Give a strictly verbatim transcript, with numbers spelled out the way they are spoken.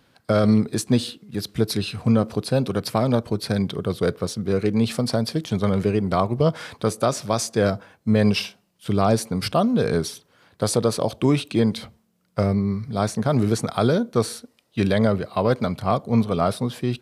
ähm, ist nicht jetzt plötzlich hundert Prozent oder zweihundert Prozent oder so etwas. Wir reden nicht von Science Fiction, sondern wir reden darüber, dass das, was der Mensch zu leisten imstande ist, dass er das auch durchgehend ähm, leisten kann. Wir wissen alle, dass je länger wir arbeiten am Tag, unsere Leistungsfähigkeit